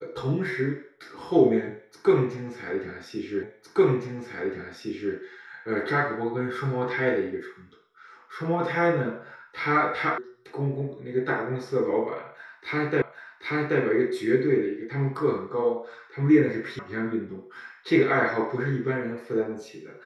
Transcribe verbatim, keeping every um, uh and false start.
同时后面更精彩的一场戏是更精彩的一场戏是，呃，扎克伯跟双胞胎的一个冲突。双胞胎呢，他他公公那个大公司的老板，他代他代表一个绝对的一个，他们个很高，他们练的是皮项运动，这个爱好不是一般人负担得起的。